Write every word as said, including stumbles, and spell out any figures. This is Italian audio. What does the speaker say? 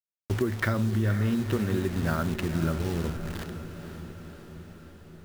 proprio il cambiamento nelle dinamiche di lavoro.